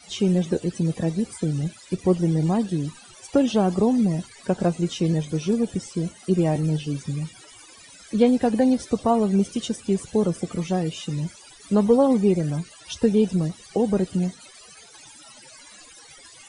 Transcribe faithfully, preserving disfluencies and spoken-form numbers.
различие между этими традициями и подлинной магией столь же огромное, как различие между живописью и реальной жизнью. Я никогда не вступала в мистические споры с окружающими, но была уверена, что ведьмы, оборотни